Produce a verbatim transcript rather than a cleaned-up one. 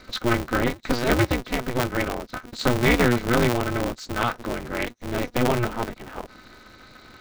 it's going great, because everything can't be going great all the time. So leaders really want to know what's not going great, and they, they want to know how they can help.